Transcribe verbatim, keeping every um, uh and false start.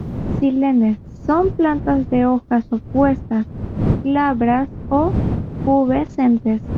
Silenes son plantas de hojas opuestas, glabras o pubescentes.